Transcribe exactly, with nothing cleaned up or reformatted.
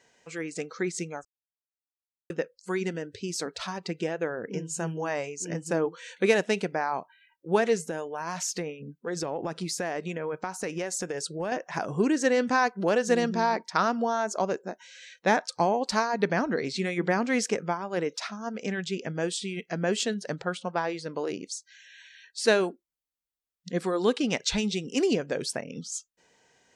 boundaries, increasing our that freedom and peace are tied together in mm-hmm. some ways. Mm-hmm. And so we got to think about what is the lasting result? Like you said, you know, if I say yes to this, what, how, who does it impact? What does it mm-hmm. impact? Time wise, all that, that, that's all tied to boundaries. You know, your boundaries get violated, time, energy, emotion, emotions, and personal values and beliefs. So if we're looking at changing any of those things,